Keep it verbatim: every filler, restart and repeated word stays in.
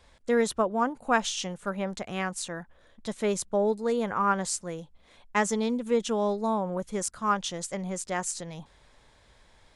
There is but one question for him to answer, to face boldly and honestly, as an individual alone with his conscience and his destiny.